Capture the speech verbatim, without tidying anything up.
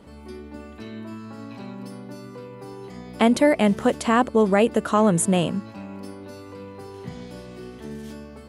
Enter and Put tab will write the column's name.